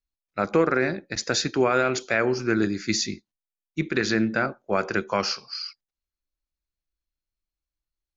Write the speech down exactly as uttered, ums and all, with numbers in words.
La torre està situada als peus de l'edifici i presenta quatre cossos.